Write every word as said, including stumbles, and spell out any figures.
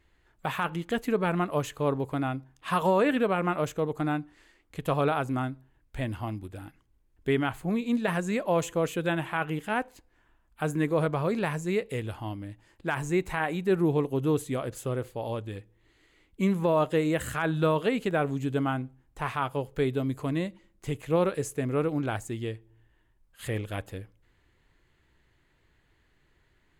و حقیقتی رو بر من آشکار بکنن، حقایقی رو بر من آشکار بکنن که تا حالا از من پنهان بودن. به مفهومی این لحظه آشکار شدن حقیقت از نگاه بهایی لحظه الهامه، لحظه تایید روح القدس یا ابصار فؤاده. این واقعه خلاقه‌ای که در وجود من تحقق پیدا میکنه تکرار و استمرار اون لحظه خلقته.